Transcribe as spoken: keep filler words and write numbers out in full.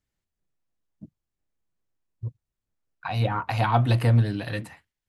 هي ع- هي عبلة كامل اللي قالتها.